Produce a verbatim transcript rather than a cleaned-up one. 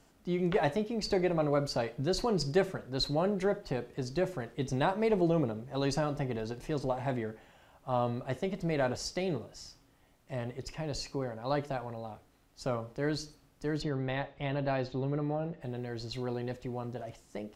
You can get, I think you can still get them on the website. This one's different. This one drip tip is different. It's not made of aluminum. At least I don't think it is. It feels a lot heavier. Um, I think it's made out of stainless, and it's kind of square, and I like that one a lot. So there's there's your matte anodized aluminum one, and then there's this really nifty one that I think